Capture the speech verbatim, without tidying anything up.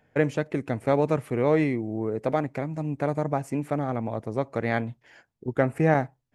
مشكل كان فيها بتر فراي، وطبعا الكلام ده من ثلاثة أربعة سنين فانا على ما اتذكر يعني. وكان فيها